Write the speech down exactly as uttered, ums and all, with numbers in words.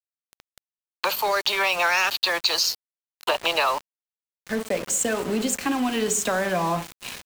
before, during, or after, just let me know. Perfect. So we just kind of wanted to start it off